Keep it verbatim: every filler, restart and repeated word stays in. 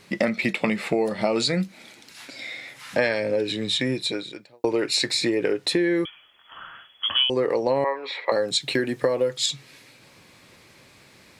the M P twenty-four housing. And as you can see, it says Intel Alert sixty-eight oh two, alert alarms, fire and security products.